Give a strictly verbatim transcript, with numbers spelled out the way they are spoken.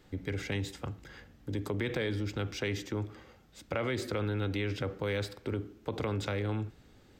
i pierwszeństwa. Gdy kobieta jest już na przejściu, z prawej strony nadjeżdża pojazd, który potrąca ją